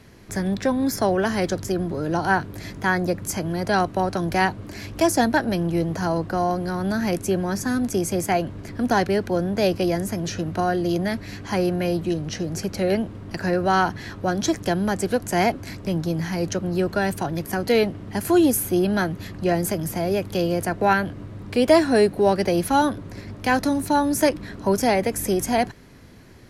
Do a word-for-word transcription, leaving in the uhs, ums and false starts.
診宗數咧係逐漸回落啊，但疫情咧都有波動嘅，加上不明源頭個案咧係佔咗三至四成，咁代表本地嘅隱性傳播鏈咧係未完全切斷。佢話揾出緊密接觸者仍然係重要嘅防疫手段，係呼籲市民養成寫日記嘅習慣，記低去過嘅地方、交通方式，好似係的士車